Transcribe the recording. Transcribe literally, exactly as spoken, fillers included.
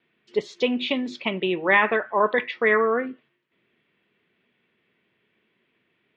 Distinctions can be rather arbitrary.